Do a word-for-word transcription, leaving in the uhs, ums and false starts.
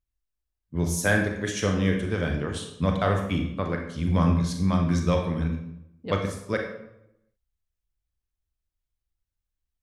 We'll send the questionnaire to the vendors, not R F P, not like humongous, humongous document, but Yep. it's like